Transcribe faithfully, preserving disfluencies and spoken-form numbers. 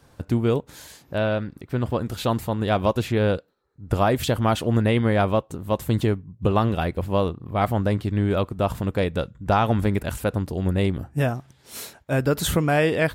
naartoe wil. Um, ik vind het nog wel interessant van, ja, wat is je drive, zeg maar, als ondernemer? Ja, wat, wat vind je belangrijk? Of wat, waarvan denk je nu elke dag van, oké, okay, da- daarom vind ik het echt vet om te ondernemen? Ja, uh, dat is voor mij echt